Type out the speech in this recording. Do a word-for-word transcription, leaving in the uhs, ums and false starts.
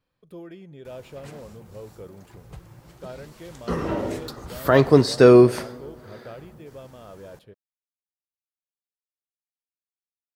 થોડી નિરાશાનો અનુભવ કરું છું કારણ કે મારા Franklin stove ઘટાડી દેવામાં આવ્યા છે.